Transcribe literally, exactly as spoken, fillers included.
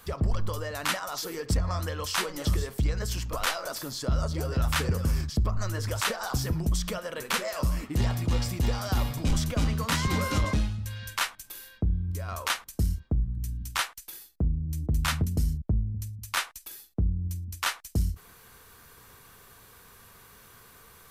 Ya vuelto de la nada, soy el chamán de los sueños que defiende sus palabras cansadas ya del acero. Espanan desgastadas en busca de recreo y la tribu excitada busca mi consuelo. Yo.